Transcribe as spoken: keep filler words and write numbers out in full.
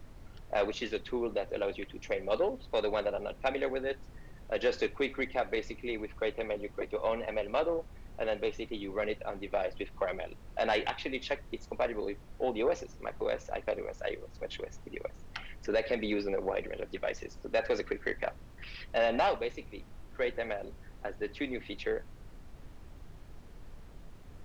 uh, which is a tool that allows you to train models. For the one that are not familiar with it, uh, just a quick recap, basically with CreateML, you create your own M L model, and then basically you run it on device with CoreML. And I actually checked it's compatible with all the O Ss, macOS, iPadOS, iOS, watchOS, tvOS. So that can be used on a wide range of devices. So that was a quick recap. And now basically CreateML has the two new features.